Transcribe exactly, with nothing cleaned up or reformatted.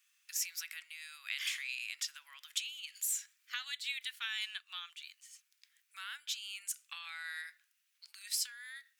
It seems like a new entry into the world of jeans. How would you define mom jeans? Mom jeans are looser